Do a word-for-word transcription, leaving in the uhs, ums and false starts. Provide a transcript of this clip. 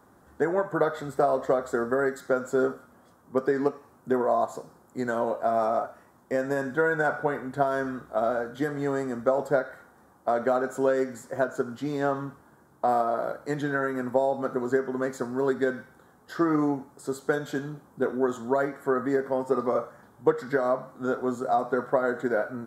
They weren't production style trucks. They were very expensive, but they looked, they were awesome, you know. Uh, and then during that point in time, uh, Jim Ewing and Beltec uh, got its legs, had some G M uh, engineering involvement that was able to make some really good, true suspension that was right for a vehicle instead of a butcher job that was out there prior to that. And